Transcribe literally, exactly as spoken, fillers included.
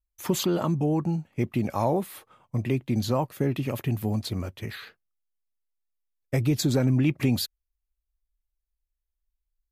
Fussel am Boden, hebt ihn auf und legt ihn sorgfältig auf den Wohnzimmertisch. Er geht zu seinem Lieblings-